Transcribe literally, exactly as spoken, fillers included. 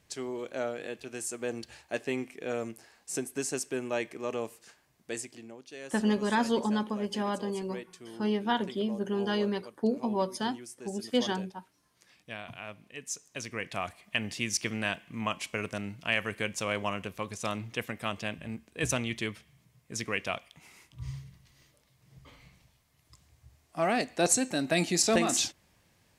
to uh, to this event. I think um, since this has been like a lot of Pewnego razu ona powiedziała do niego: twoje wargi wyglądają jak pół owoce, pół zwierzęta. Yeah, um, it's, it's a great talk, and he's given that much better than I ever could, so I wanted to focus on different content, and it's on YouTube. It's a great talk. All right, that's it then. Thank you so Thanks. much.